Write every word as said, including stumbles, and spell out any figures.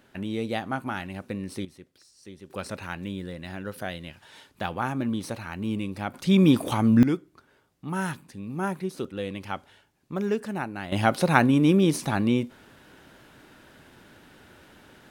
อันนี้เยอะแยะมากมายนะครับเป็นสี่สิบ สี่สิบกว่าสถานีเลยนะฮะรถไฟเนี่ยแต่ว่ามันมีสถานีนึงครับที่มีความลึกมากถึงมากที่สุดเลยนะครับมันลึกขนาดไหนครับสถานีนี้มีสถานี